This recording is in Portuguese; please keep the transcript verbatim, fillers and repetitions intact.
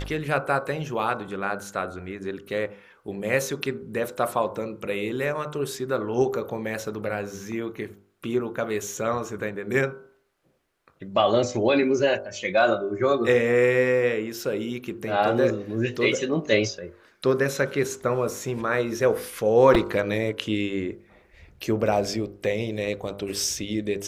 que ele já está até enjoado de lá dos Estados Unidos, ele quer... O Messi, o que deve estar faltando para ele é uma torcida louca, como essa do Brasil, que pira o cabeção, você tá entendendo? Que balança o ônibus, né? A chegada do jogo. É, isso aí, que tem ah, toda... No, no toda, não tem isso aí. Toda essa questão, assim, mais eufórica, né? Que, que o Brasil tem, né? Com a torcida, etc